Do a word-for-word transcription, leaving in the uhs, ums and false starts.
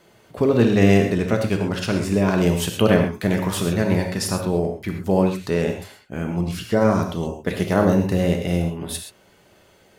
Quello delle, delle pratiche commerciali sleali è un settore che nel corso degli anni è anche stato più volte eh, modificato, perché chiaramente è un